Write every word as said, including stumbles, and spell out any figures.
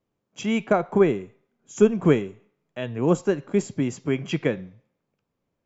Chi Kak Kuih Soon Kuih and Roasted Crispy Spring Chicken